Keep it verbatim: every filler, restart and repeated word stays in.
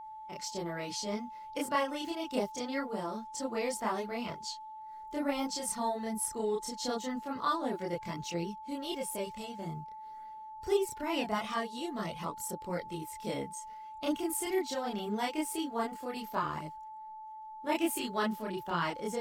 Next generation is by leaving a gift in your will to Wears Valley Ranch. The ranch is home and school to children from all over the country who need a safe haven. Please pray about how you might help support these kids and consider joining Legacy one forty-five. Legacy one forty-five is a